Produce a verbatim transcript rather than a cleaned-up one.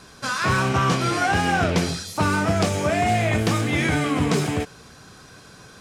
I'm on the road, far away from you.